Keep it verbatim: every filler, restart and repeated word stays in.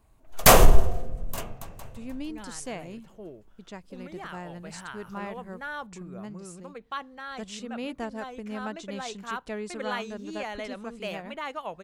Do you mean to say, ejaculated the violinist, who admired her tremendously, that she made that up in the imagination she carries around under that pretty fluffy hair?